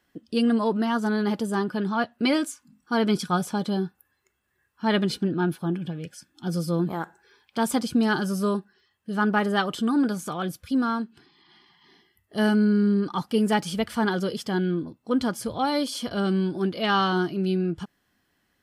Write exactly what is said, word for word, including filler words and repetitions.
irgendeinem Open Air, sondern hätte sagen können, heu- Mädels, heute bin ich raus, heute, heute bin ich mit meinem Freund unterwegs. Also so, ja. Das hätte ich mir, also so, wir waren beide sehr autonom und das ist auch alles prima. Ähm, auch gegenseitig wegfahren, also ich dann runter zu euch ähm, und er irgendwie ein paar